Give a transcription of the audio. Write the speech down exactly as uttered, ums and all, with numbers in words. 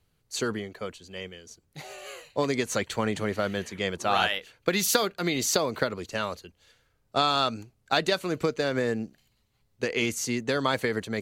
Serbian coach's name is. Only gets like twenty, twenty-five minutes a game. It's odd. Right. But he's so, I mean, he's so incredibly talented. Um, I definitely put them in the eighth seed. They're my favorite to make